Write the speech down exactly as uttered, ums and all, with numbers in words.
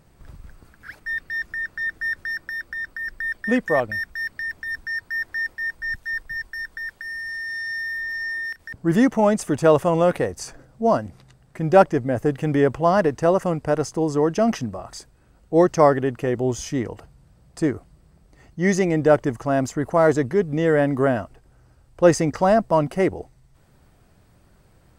Leapfrogging. Review points for telephone locates. one. Conductive method can be applied at telephone pedestals or junction box, or targeted cables shield. two. Using inductive clamps requires a good near-end ground. Placing clamp on cable.